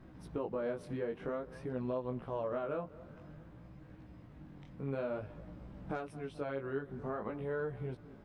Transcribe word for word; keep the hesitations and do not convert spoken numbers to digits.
It's built by S V I Trucks here in Loveland, Colorado. In the passenger side rear compartment here, here's